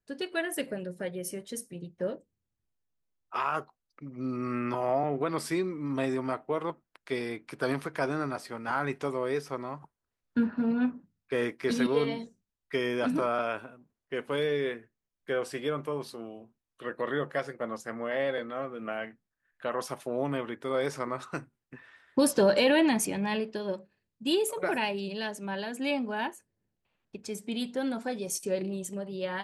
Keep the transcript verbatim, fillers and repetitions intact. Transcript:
¿Tú te acuerdas de cuando falleció Chespirito? Ah, no, bueno, sí, medio me acuerdo que, que también fue cadena nacional y todo eso, ¿no? Ujú. Que, que Y según eh, que ujú. hasta que fue, que lo siguieron todo su recorrido que hacen cuando se mueren, ¿no? De la carroza fúnebre y todo eso, ¿no? Justo, héroe nacional y todo. Dicen por Ahora, ahí las malas lenguas que Chespirito no falleció el mismo día